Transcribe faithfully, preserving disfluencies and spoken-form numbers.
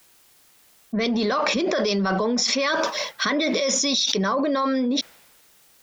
Wenn die Lok hinter den Waggons fährt, handelt es sich genau genommen nicht